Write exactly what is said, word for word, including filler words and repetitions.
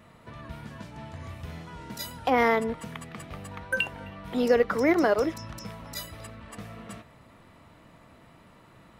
And you go to career mode.